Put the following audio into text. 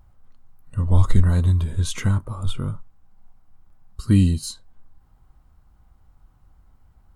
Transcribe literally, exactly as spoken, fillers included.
You're walking right into his trap, Azra. Please.